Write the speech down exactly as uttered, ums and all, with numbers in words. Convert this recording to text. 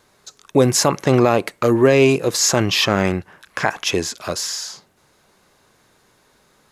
when something like a ray of sunshine catches us.